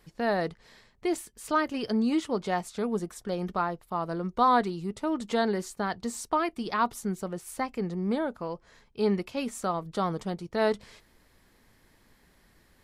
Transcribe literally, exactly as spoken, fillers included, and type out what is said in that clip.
third. This slightly unusual gesture was explained by Father Lombardi, who told journalists that despite the absence of a second miracle in the case of John the twenty-third,